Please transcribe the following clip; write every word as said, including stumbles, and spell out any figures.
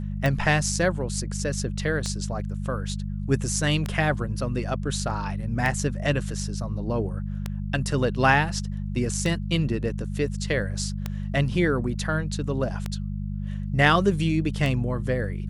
and past several successive terraces like the first, with the same caverns on the upper side and massive edifices on the lower, until at last the ascent ended at the fifth terrace, and here we turned to the left. Now the view became more varied.